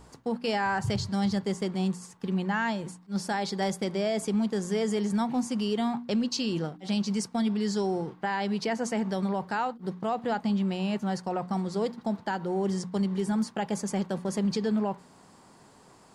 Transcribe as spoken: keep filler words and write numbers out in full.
porque há certidões de antecedentes criminais no site da S T D S e muitas vezes eles não conseguiram emiti-la. A gente disponibilizou para emitir essa certidão no local do próprio atendimento, nós colocamos oito computadores, disponibilizamos para que essa certidão fosse emitida no local